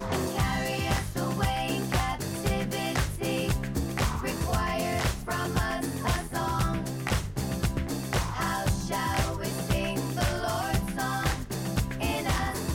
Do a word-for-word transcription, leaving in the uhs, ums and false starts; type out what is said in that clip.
Carry us away, captivity requires from us a song. How shall we sing the Lord's song in us?